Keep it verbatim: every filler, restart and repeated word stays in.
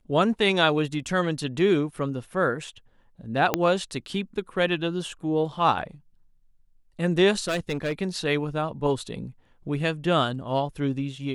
One thing I was determined to do from the first, and that was to keep the credit of the school high. And this I think I can say without boasting, we have done all through these years.